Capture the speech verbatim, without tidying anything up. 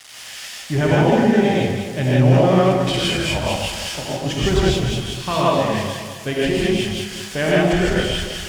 You have only your name and then all around the church house. Christmas, holidays, vacations, family trips,